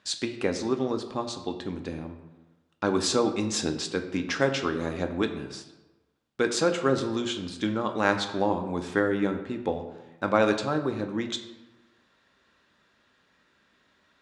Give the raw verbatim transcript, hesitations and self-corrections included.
Speak as little as possible to Madame. I was so incensed at the treachery I had witnessed. But such resolutions do not last long with very young people, and by the time we had reached